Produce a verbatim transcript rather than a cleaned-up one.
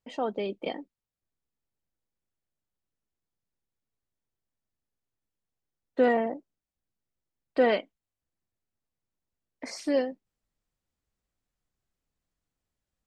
受这一点。对对，是